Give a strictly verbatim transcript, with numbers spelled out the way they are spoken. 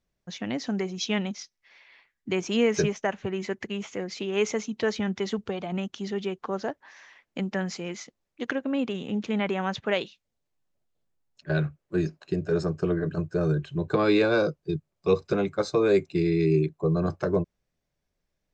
emociones son decisiones. Decides si Sí. estar feliz o triste o si esa situación te supera en X o Y cosa. Entonces, yo creo que me iría, inclinaría más por ahí. Claro, oye, qué interesante lo que planteas. De hecho, nunca me había eh, puesto en el caso de que cuando uno está con